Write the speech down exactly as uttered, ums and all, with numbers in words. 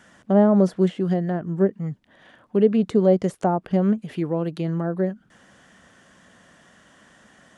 But I almost wish you had not written. Would it be too late to stop him if he wrote again, Margaret?